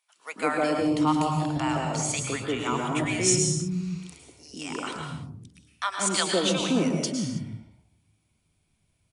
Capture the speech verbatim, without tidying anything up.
Regarding talking about sacred geometries? Yeah, I'm still enjoying it.